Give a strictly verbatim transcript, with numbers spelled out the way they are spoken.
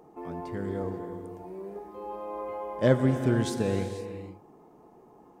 Ontario, every Thursday